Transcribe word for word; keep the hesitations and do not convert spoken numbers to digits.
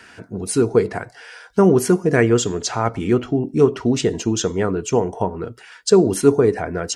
五次会谈。那五次会谈有什么差别，又凸又凸显出什么样的状况呢？这五次会谈呢、啊，